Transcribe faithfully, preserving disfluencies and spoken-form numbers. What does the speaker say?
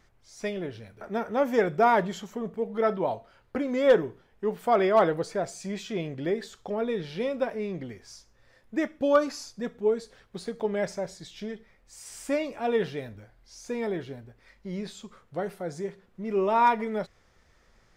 sem legenda. Na, na verdade, isso foi um pouco gradual. Primeiro, eu falei, olha, você assiste em inglês com a legenda em inglês. Depois, depois você começa a assistir sem a legenda, sem a legenda. E isso vai fazer milagre na